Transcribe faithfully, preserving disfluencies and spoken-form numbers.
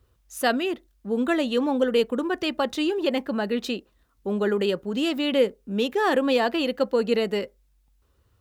சமீர், உங்களையும் உங்களுடைய குடும்பத்தைப் பற்றியும் எனக்கு மகிழ்ச்சி. உங்களுடைய புதிய வீடு மிக அருமையாக இருக்கப் போகிறது.